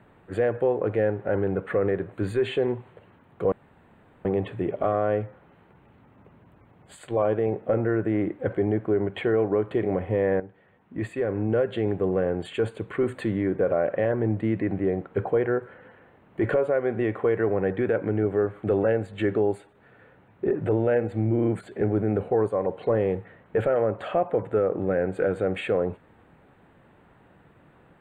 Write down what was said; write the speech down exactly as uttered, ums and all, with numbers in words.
Example, again, I'm in the pronated position, going into the eye, sliding under the epinuclear material, rotating my hand. You see I'm nudging the lens just to prove to you that I am indeed in the equator. Because I'm in the equator, when I do that maneuver, the lens jiggles, the lens moves in within the horizontal plane. If I'm on top of the lens, as I'm showing